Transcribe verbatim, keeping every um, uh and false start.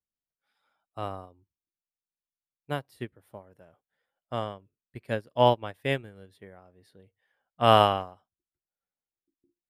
Um, not super far though, um, because all of my family lives here, obviously. Uh,